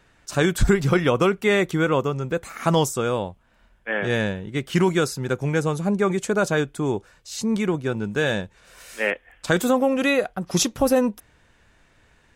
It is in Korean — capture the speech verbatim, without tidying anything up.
자유투를 열여덟 개 기회를 얻었는데 다 넣었어요. 네. 예, 이게 기록이었습니다. 국내 선수 한 경기 최다 자유투 신기록이었는데 네. 자유투 성공률이 한 구십 퍼센트